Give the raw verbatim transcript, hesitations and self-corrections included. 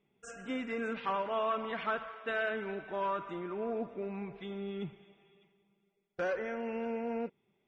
المسجد الحرام حتى يقاتلوكم فيه فإن